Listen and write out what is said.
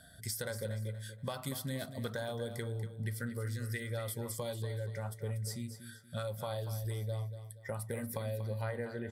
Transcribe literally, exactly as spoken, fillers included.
किस तरह करेंगे। बाकी उसने बताया हुआ कि वो डिफरेंट वर्जन्स देगा, सोर्स फाइल देगा, ट्रांसपेरेंसी फाइल्स देगा, ट्रांसपेरेंट फाइल्स, हाई रेजोल्यूशन